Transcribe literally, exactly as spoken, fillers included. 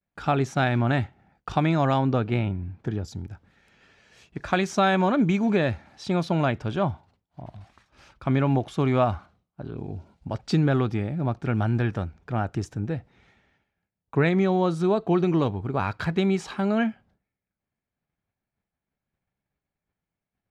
칼리 사이먼의 Coming Around Again 들으셨습니다. 칼리 사이먼은 미국의 싱어송라이터죠. 어, 감미로운 목소리와 아주 멋진 멜로디의 음악들을 만들던 그런 아티스트인데 그래미 어워즈와 골든글러브 그리고 아카데미 상을